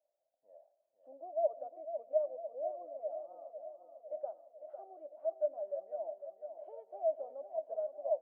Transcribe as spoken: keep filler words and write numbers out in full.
중국은 어차피 세계하고 호흡을 해야. 그러니까 사물이 발전하려면 폐쇄에서는 발전할 수가 없어.